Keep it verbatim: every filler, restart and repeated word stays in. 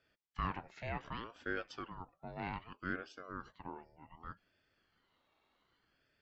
Dar an féachraí féin tar an bháin a dhéanamh san uachtaráin le.